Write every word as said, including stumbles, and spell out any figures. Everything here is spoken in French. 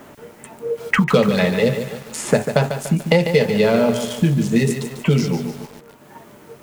Tout comme la nef, sa partie inférieure subsiste toujours.